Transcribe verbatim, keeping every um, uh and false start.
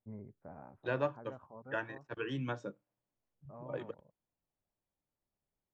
ف... لا ده فدي حاجة اكتر، يعني خارقة. سبعين مثلا. يبقى اه